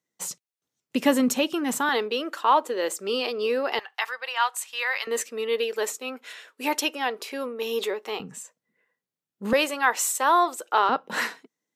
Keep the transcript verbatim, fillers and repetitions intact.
Because in taking this on and being called to this, me and you and everybody else here in this community listening, we are taking on two major things. Raising ourselves up